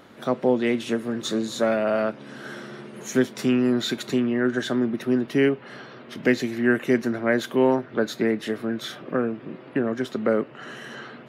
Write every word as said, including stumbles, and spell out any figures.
A couple of the age differences, uh, fifteen, sixteen years or something between the two. So basically, if your kid's in high school, that's the age difference, or, you know, just about.